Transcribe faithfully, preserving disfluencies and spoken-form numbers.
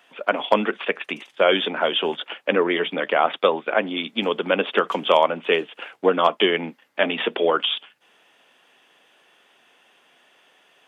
and one hundred sixty thousand households in arrears in their gas bills, and you you know the minister comes on and says we're not doing any supports.